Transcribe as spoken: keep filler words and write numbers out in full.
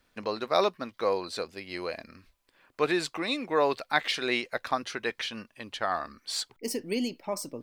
Sustainable Development Goals of the U N. But is green growth actually a contradiction in terms? Is it really possible